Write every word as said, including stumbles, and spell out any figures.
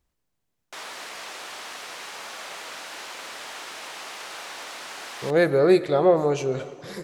Oui, ben oui, clairement, moi je